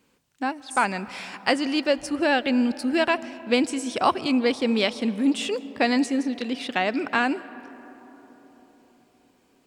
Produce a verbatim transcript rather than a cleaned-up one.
Na, spannend. Also liebe Zuhörerinnen und Zuhörer, wenn Sie sich auch irgendwelche Märchen wünschen, können Sie uns natürlich schreiben an